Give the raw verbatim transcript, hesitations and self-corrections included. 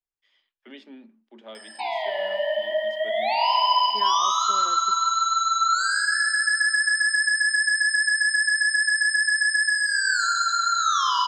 Für mich ein brutal wichtiges Thema, ja. Wie, wie ist es bei dir? Ja, auch voll. Also